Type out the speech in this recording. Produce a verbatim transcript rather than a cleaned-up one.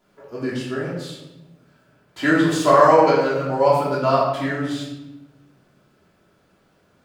of the experience. Tears of sorrow, and then more often than not, tears